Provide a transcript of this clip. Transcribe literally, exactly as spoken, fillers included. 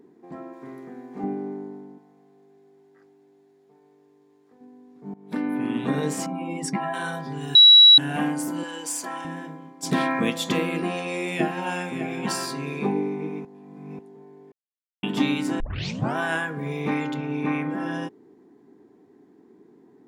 Mercy's countless as the sands which daily I receive. Jesus, my Redeemer.